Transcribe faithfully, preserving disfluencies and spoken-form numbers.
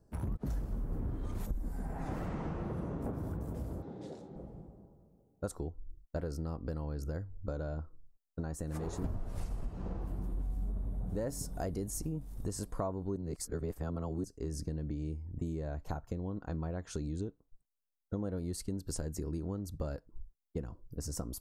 That's cool. That has not been always there, but uh, it's a nice animation. This, I did see. This is probably the survey famine is going to be the uh, Kapkan one. I might actually use it. Normally I don't use skins besides the elite ones, but, you know, this is something